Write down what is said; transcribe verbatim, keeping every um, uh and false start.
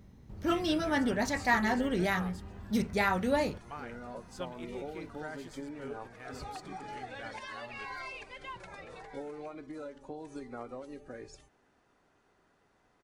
พรุ่งนี้มันวันหยุดราชการนะรู้หรือยังหยุดยาวด้วยWell, we want to be like Kolzig now, don't you, Price?